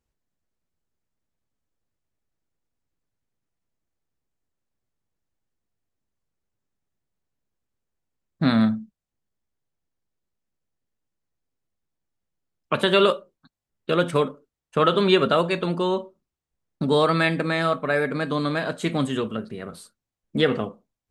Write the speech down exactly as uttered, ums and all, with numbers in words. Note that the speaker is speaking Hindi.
हम्म। अच्छा चलो। चलो छोड़ छोड़ो, तुम ये बताओ कि तुमको गवर्नमेंट में और प्राइवेट में दोनों में अच्छी कौन सी जॉब लगती है, बस ये बताओ।